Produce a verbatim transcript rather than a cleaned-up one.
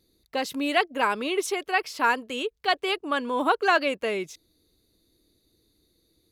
कश्मीरक ग्रामीण क्षेत्रक शान्ति कतेक मनमोहक लगैत अछि।